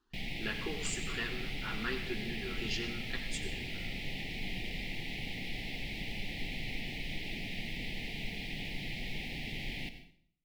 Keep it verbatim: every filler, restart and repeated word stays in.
La Cour suprême a maintenu le régime actuel.